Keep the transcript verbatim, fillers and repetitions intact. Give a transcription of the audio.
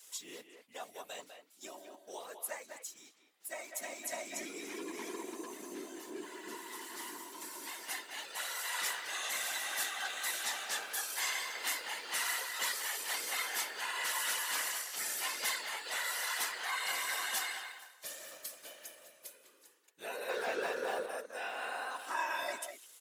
是让我们有活在一起，在在在一起。